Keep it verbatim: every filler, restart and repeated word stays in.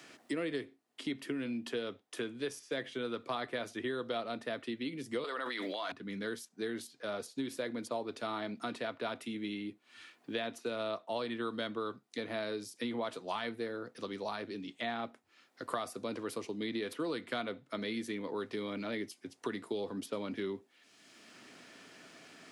You don't need to keep tuning to to this section of the podcast to hear about Untapped T V. You can just go there whenever you want. I mean, there's there's uh, new segments all the time. Untapped dot T V. That's uh, all you need to remember. It has, and you can watch it live there. It'll be live in the app across a bunch of our social media. It's really kind of amazing what we're doing. I think it's it's pretty cool from someone who